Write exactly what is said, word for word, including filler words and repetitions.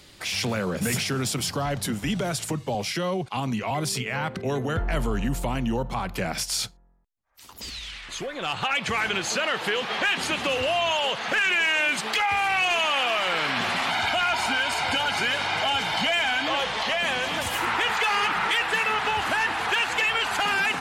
Schlereth. Make sure to subscribe to The Best Football Show on the Odyssey app or wherever you find your podcasts. Swinging a high drive into center field. Hits at the wall. It is gone! Costas does it again. Again. It's gone. It's in the bullpen. This game is tied.